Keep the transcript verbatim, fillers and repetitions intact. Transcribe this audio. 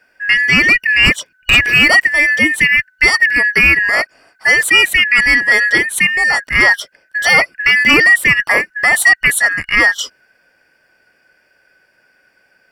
Mandela Beach at hirap bandang sa gitna ng Derma ay sisibilin bandang sa Malatias. Diyan, Mandela Center, nasa Pisang Beach.